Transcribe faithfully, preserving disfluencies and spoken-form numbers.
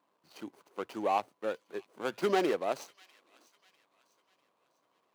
too, for too off for, for too many of us.